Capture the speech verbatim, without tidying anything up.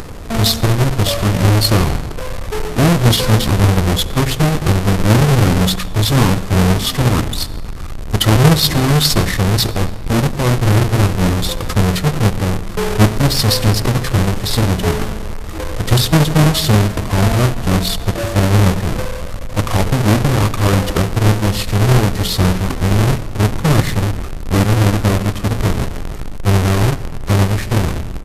This photo was from N S L. All of his photos are one of the most personal and rewarding moments to preserve for all stories. The total story sessions are forty-five minute interviews between two people with the assistance of a trained facilitator. Participants will receive a contact list with the following info. A copy will be archived at the local Student Religious Center and, with permission, later made available to the public. And now, I wish you well.